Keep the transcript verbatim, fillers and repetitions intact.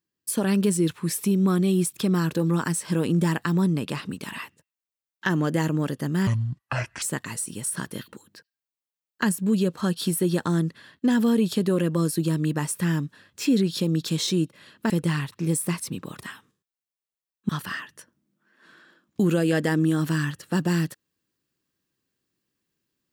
سرنگ زیرپوستی مانعی است که مردم را از هروئین در امان نگه می‌دارد. اما در مورد من عکس قضیه صادق بود. از بوی پاکیزه آن، نواری که دور بازویم می‌بستم، تیری که می‌کشید و به درد لذت می‌بردم. ماورد. او را یادم می‌آورد و بعد